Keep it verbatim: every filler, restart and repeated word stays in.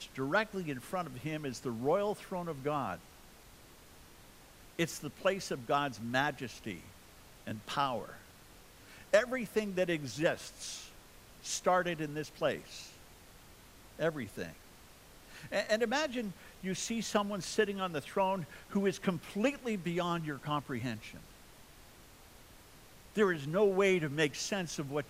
Directly in front of him is the royal throne of God. It's the place of God's majesty and power. Everything that exists started in this place. Everything. And, and imagine you see someone sitting on the throne who is completely beyond your comprehension. There is no way to make sense of what